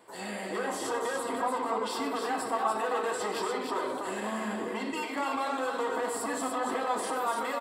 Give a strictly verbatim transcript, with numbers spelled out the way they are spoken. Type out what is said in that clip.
Eu sou Deus que falo contigo desta maneira, desse jeito. Me liga, mano, eu preciso de um relacionamento